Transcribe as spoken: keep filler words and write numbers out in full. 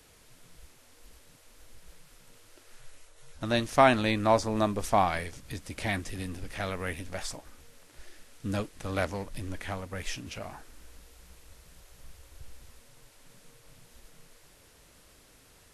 And then finally, nozzle number five is decanted into the calibrated vessel. Note the level in the calibration jar.